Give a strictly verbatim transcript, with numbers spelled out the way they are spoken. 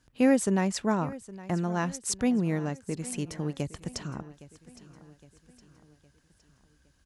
Here is a nice rock, and the last spring we are likely to see till we get to the top.